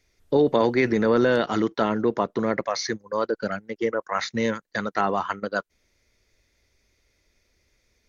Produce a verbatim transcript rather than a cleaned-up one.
ඔව් පහුගිය දිනවල අලුත් ආණ්ඩුව පත් වුණාට පස්සේ මොනවද කරන්න කියන ප්‍රශ්නය ජනතාව අහන්න ගත්තා.